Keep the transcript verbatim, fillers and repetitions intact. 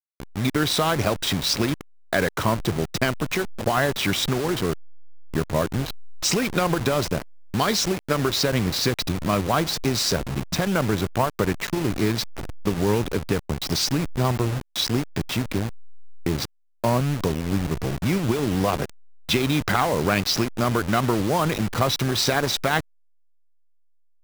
Either side helps you sleep at a comfortable temperature, quiets your snores or your partner's. Sleep Number does that. My Sleep Number setting is sixty. My wife's is seventy. Ten numbers apart, but it truly is the world of difference. The Sleep Number sleep that you get is unbelievable. You will love it. J D Power ranks Sleep Number number one in customer satisfaction.